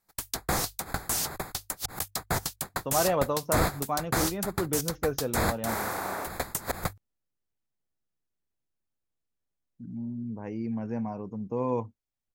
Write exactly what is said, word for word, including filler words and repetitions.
तुम्हारे यहाँ बताओ, सारी दुकानें खुल गई हैं, सब कुछ बिजनेस कैसे चल रहा है हमारे यहाँ पे? हम्म, भाई मजे मारो तुम तो।